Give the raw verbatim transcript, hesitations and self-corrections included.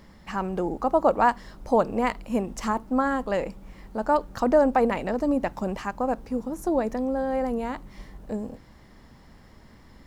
ทำดูก็ปรากฏว่าผลเนี่ยเห็นชัดมากเลยแล้วก็เขาเดินไปไหนแล้วก็จะมีแต่คนทักว่าแบบผิวเขาสวยจังเลยอะไรเงี้ย